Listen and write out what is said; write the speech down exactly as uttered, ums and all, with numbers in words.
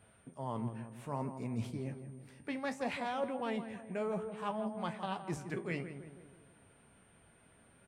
on from in here. But you might say, how do I know how my heart is doing?